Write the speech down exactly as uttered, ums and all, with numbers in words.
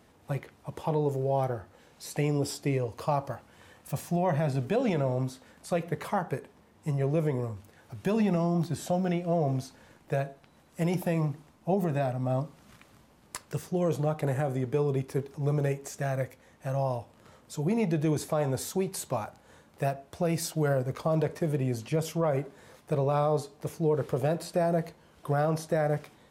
like a puddle of water, stainless steel, copper. If a floor has a billion ohms, it's like the carpet in your living room. A billion ohms is so many ohms that anything over that amount, the floor is not going to have the ability to eliminate static at all. So what we need to do is find the sweet spot, that place where the conductivity is just right that allows the floor to prevent static, ground static,